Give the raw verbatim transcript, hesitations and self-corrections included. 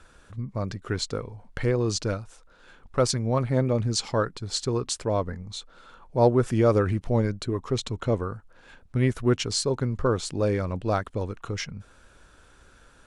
Monte Cristo, pale as death, pressing one hand on his heart to still its throbbings, while with the other he pointed to a crystal cover, beneath which a silken purse lay on a black velvet cushion.